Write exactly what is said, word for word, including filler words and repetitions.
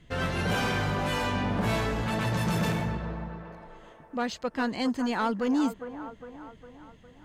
Başbakan Anthony Albanese